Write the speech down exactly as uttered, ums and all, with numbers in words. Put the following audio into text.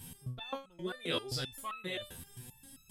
about millennials and finance.